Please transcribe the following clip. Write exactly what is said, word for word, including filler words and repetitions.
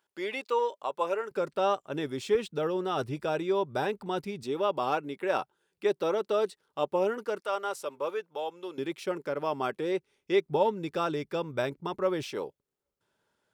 પીડિતો, અપહરણકર્તા અને વિશેષ દળોના અધિકારીઓ બેંકમાંથી જેવા બહાર નીકળ્યા કે તરત જ અપહરણકર્તાના સંભવિત બોમ્બનું નિરીક્ષણ કરવા માટે એક બોમ્બ નિકાલ એકમ બેંકમાં પ્રવેશ્યો.